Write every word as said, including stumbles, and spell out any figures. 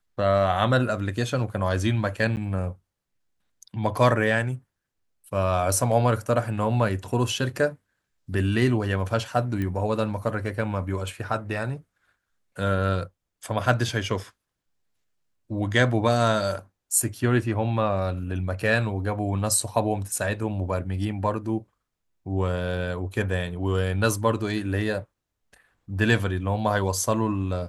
فعمل ابلكيشن وكانوا عايزين مكان، مقر يعني. فعصام عمر اقترح ان هم يدخلوا الشركة بالليل وهي ما فيهاش حد، ويبقى هو ده المقر كده كده ما بيبقاش فيه حد يعني. آه فما حدش هيشوفه. وجابوا بقى سكيورتي هم للمكان، وجابوا ناس صحابهم تساعدهم مبرمجين برضو و... وكده يعني. والناس برضو ايه اللي هي ديليفري، اللي هم هيوصلوا